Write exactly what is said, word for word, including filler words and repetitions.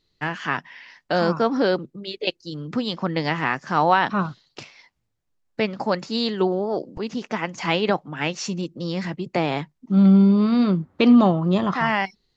อะค่ะเออค่ะก็คือมีเด็กหญิงผู้หญิงคนหนึ่งอะค่ะเขาอะค่ะเป็นคนที่รู้วิธีการใช้ดอกไม้ชนิดนี้ค่ะพี่แต่อืมเป็นหมอเงี้ยเหรอใช่ คะ